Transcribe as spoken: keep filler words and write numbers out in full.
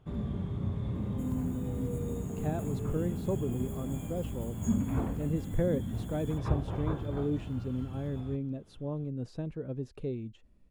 Cat was purring soberly on the threshold, and his parrot describing some strange evolutions in an iron ring that swung in the center of his cage.